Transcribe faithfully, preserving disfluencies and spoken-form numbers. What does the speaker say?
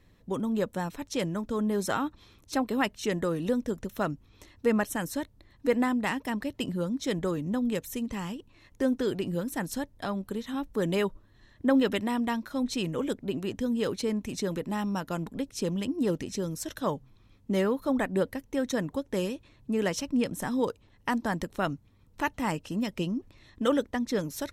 Bộ Nông nghiệp và Phát triển Nông thôn nêu rõ, trong kế hoạch chuyển đổi lương thực thực phẩm, về mặt sản xuất, Việt Nam đã cam kết định hướng chuyển đổi nông nghiệp sinh thái, tương tự định hướng sản xuất ông Christophe vừa nêu. Nông nghiệp Việt Nam đang không chỉ nỗ lực định vị thương hiệu trên thị trường Việt Nam mà còn mục đích chiếm lĩnh nhiều thị trường xuất khẩu. Nếu không đạt được các tiêu chuẩn quốc tế như là trách nhiệm xã hội, an toàn thực phẩm, phát thải khí nhà kính, nỗ lực tăng trưởng xuất